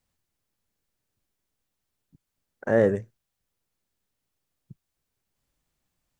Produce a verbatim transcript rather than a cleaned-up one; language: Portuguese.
É ele.